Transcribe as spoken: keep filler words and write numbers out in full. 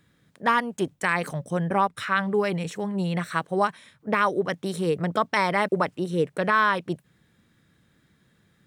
ด้านจิตใจของคนรอบข้างด้วยในช่วงนี้นะคะเพราะว่าดาวอุบัติเหตุมันก็แปลได้อุบัติเหตุก็ได้ปิด